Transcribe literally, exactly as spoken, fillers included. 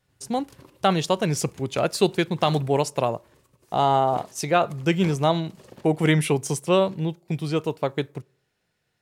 там нещата не се получават и съответно там отбора страда. А, сега Дъги не знам колко време ще отсъства, но контузията, това, което